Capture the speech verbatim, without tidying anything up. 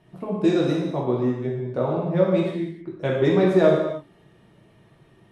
a fronteira ali com a Bolívia. Então, realmente, é bem mais viável